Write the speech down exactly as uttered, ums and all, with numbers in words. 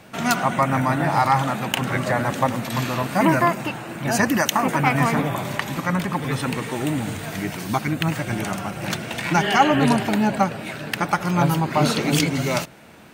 apa namanya arahan ataupun rencana P A N untuk mendorong kader, ya saya tidak tahu kadernya siapa. Itu kan nanti keputusan ketua umum, gitu. Bahkan itu nanti akan dirapatkan. Nah kalau memang ternyata katakanlah nama Pak ini juga